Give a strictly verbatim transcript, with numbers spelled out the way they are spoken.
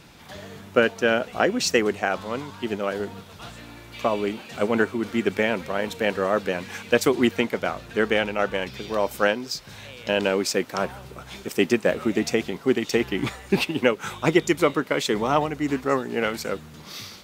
But uh, I wish they would have one, even though I would probably, I wonder who would be the band, Brian's band or our band. That's what we think about, their band and our band, because we're all friends. And uh, we say, God, if they did that, who are they taking? Who are they taking? You know, I get dibs on percussion. Well, I want to be the drummer, you know, so.